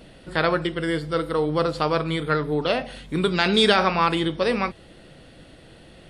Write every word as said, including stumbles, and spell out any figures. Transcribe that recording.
கரவட்டி பிரதேசத்தில் இருக்கிற ஒவ்வொரு சவர் நீர்கள் கூட இன்று நன்னீராக மாறியிருப்பதை